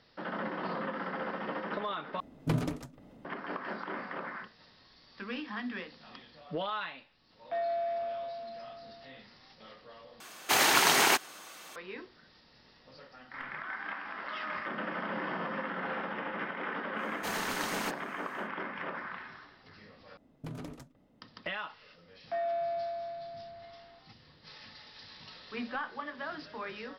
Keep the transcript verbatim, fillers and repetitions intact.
Come on. three hundred. Why? For you? What's our time? F. We've got one of those for you.